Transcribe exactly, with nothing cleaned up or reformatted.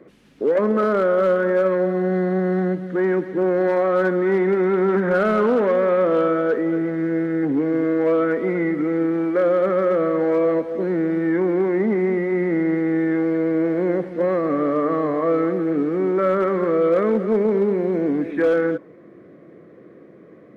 وما ينطق عن الهوى إن هو إلا وحي يوحى علمه شديد